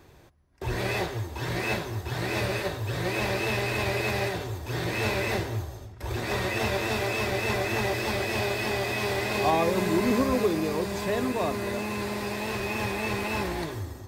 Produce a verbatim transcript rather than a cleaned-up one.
아, 여기 물이 흐르고 있네요. 어디 새는 것 같아요.